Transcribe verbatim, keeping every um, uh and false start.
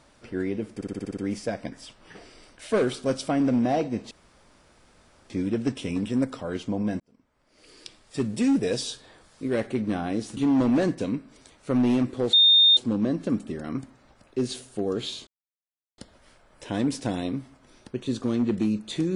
period of th three seconds. First, let's find the magnitude of the change in the car's momentum. To do this, we recognize that momentum from the impulse momentum theorem is force times time, which is going to be two